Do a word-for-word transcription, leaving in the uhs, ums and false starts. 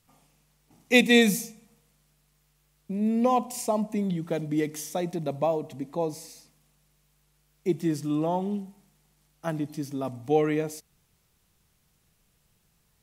It is not something you can be excited about because it is long and it is laborious.